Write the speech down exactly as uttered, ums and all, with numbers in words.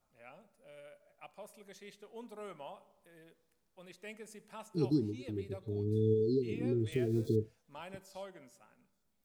Ja, äh, Apostelgeschichte und Römer. Äh, und ich denke, sie passt auch hier wieder gut. Ihr werdet meine Zeugen sein.